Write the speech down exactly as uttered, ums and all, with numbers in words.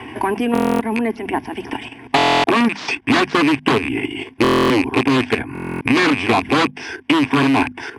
Continuă, rămâneți în Piața Victoriei. Piața Victoriei. Roto F M. Mergi la vot informat.